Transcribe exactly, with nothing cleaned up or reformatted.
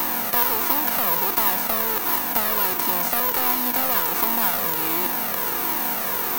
星圖好大風，大圍田心街依家橫風橫雨。